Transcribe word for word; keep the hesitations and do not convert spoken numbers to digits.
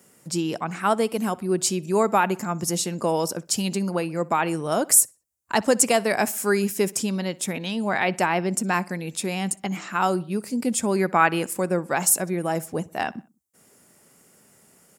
on how they can help you achieve your body composition goals of changing the way your body looks, I put together a free fifteen minute training where I dive into macronutrients and how you can control your body for the rest of your life with them.